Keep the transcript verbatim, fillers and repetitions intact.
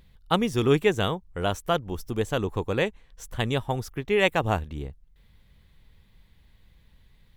আমি য'লৈকে যাওঁ ৰাস্তাত বস্তু বেচা লোকসকলে স্থানীয় সংস্কৃতিৰ এক আভাস দিয়ে।